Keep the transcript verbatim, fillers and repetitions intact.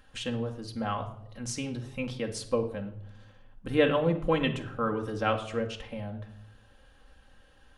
with his mouth and seemed to think he had spoken, but he had only pointed to her with his outstretched hand.